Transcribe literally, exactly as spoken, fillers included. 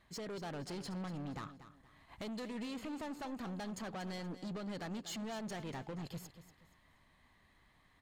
제로 다뤄질 전망입니다. 앤드류 리 생산성 담당 차관은 이번 회담이 중요한 자리라고 밝혔습니다.